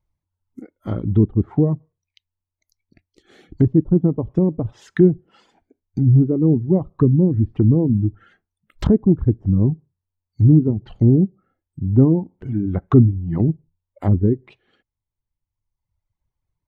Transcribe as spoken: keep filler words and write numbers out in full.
euh, d'autres fois. Mais c'est très important parce que nous allons voir comment, justement, nous, très concrètement, nous entrons dans la communion avec